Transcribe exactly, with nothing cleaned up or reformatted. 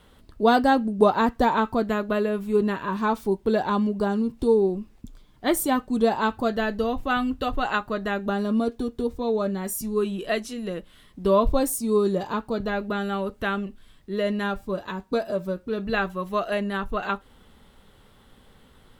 Woagagbugbɔ ata akɔdagbalẽviwo na Ahafo kple Amuganutowo. Esia ku ɖe akɔdadɔwɔƒea ŋutɔ ƒe akɔdagbalẽmetotoƒe wɔna siwo yi edzi le dɔwɔƒe siwo le akɔdagbalẽawo tam le na ƒe akpe eve kple blaeve-vɔ-enea ƒe